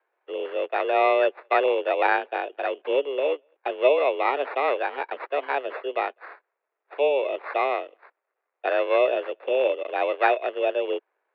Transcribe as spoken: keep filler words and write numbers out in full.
Music, I know it's funny the last that, but I did make, I wrote a lot of songs. I, ha- I still have a shoebox full of songs that I wrote as a kid, and I would write every other week.